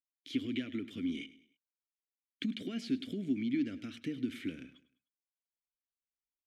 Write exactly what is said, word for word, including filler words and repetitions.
Qui regarde le premier? Tous trois se trouvent au milieu d'un parterre de fleurs.